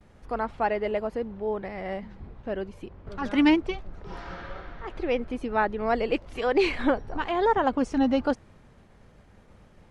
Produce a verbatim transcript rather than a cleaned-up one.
riescono a fare delle cose buone, spero di sì. Altrimenti? Altrimenti si va di nuovo alle elezioni. Ma e allora la questione dei costi